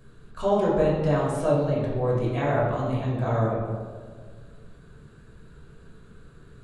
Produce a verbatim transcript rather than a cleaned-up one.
Calder bent down suddenly toward the Arab on the Angara.